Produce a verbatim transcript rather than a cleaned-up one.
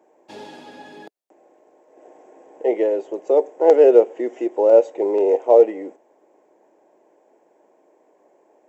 Hey guys, what's up? I've had a few people asking me, how do you